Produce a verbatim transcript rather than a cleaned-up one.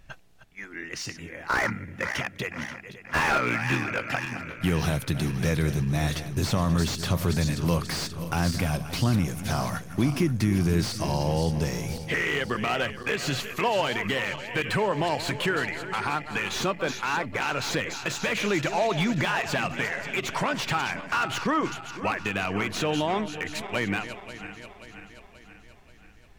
You listen here, I'm the captain. I'll do the cutting. You'll have to do better than that. This armor's tougher than it looks. I've got plenty of power. We could do this all day. Hey everybody, this is Floyd again, the Tour Mall Security. Uh-huh, there's something I gotta say, especially to all you guys out there. It's crunch time. I'm screwed. Why did I wait so long? Explain that.